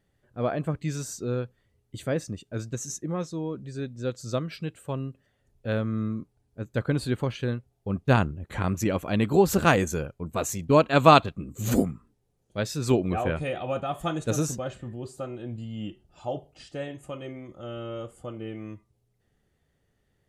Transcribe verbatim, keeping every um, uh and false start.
Aber einfach dieses, äh, ich weiß nicht, also das ist immer so diese, dieser Zusammenschnitt von, ähm, also da könntest du dir vorstellen, und dann kam sie auf eine große Reise und was sie dort erwarteten, wumm. Weißt du, so ungefähr. Ja, okay, aber da fand ich das, das zum Beispiel, wo es dann in die Hauptstellen von dem, äh, von dem